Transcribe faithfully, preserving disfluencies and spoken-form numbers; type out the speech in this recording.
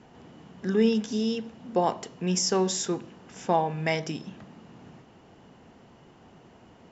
Luigi bought Miso Soup For Madie